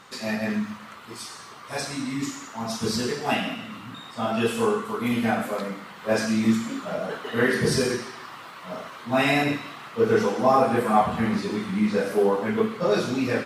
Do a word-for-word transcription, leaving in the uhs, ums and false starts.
and it has to be used on specific land. It's not just for, for any kind of flooding. It has to be used uh, very specific uh, land, but there's a lot of different opportunities that we can use that for. And because we have